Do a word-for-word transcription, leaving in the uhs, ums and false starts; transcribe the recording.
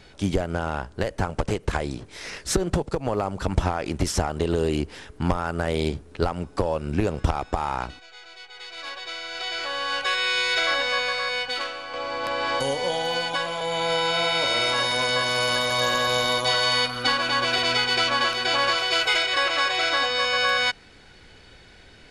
กิยานาและทางประเทศไทยซึ่งพบกับหมอลำคำพาอินทิสารได้เลยมาในลำก่อนเรื่องผ่าป่าโอ้